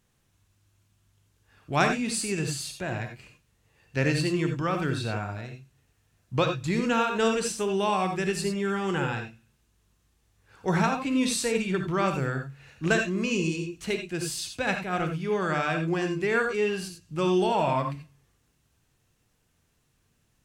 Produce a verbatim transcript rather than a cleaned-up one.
Why do you see the speck that is in your brother's eye, but do not notice the log that is in your own eye? Or how can you say to your brother, let me take the speck out of your eye, when there is the log